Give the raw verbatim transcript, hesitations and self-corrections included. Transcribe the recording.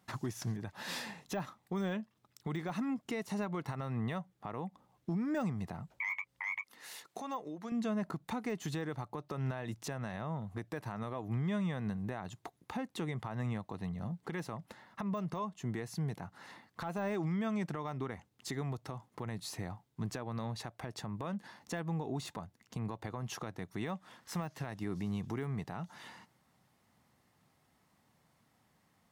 하고 있습니다. 자, 오늘 우리가 함께 찾아볼 단어는요, 바로 운명입니다. 코너 오 분 전에 급하게 주제를 바꿨던 날 있잖아요. 그때 단어가 운명이었는데 아주 폭발적인 반응이었거든요. 그래서 한 번 더 준비했습니다. 가사에 운명이 들어간 노래 지금부터 보내주세요. 문자번호 샵 팔천 번, 짧은 거 오십 원, 긴 거 백 원 추가되고요. 스마트 라디오 미니 무료입니다.